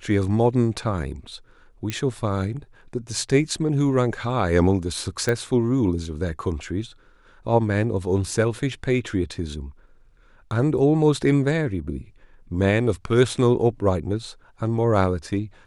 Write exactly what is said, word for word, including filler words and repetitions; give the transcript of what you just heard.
history of modern times, we shall find that the statesmen who rank high among the successful rulers of their countries are men of unselfish patriotism, and almost invariably men of personal uprightness and morality